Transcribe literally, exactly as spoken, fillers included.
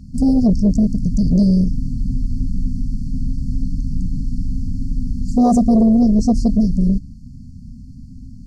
ก็ระบบทำการปกติดีเราจะไปรู้เลยว่าเขาคิดแบบนั้น